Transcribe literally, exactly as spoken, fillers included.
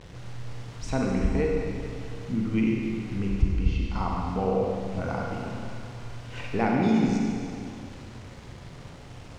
Ça nous le fait, nous devons mettre le péché à mort dans la vie. La mise